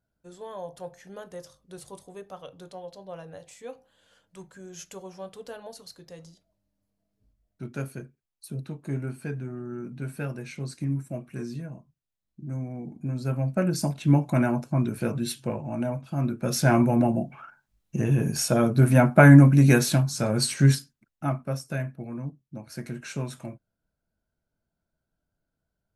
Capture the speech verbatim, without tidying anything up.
besoin en tant qu'humain d'être, de se retrouver par, de temps en temps dans la nature. Donc euh, je te rejoins totalement sur ce que tu as dit. Tout à fait. Surtout que le fait de, de faire des choses qui nous font plaisir, nous nous avons pas le sentiment qu'on est en train de faire du sport. On est en train de passer un bon moment. Et ça devient pas une obligation, ça reste juste un passe-temps pour nous. Donc c'est quelque chose qu'on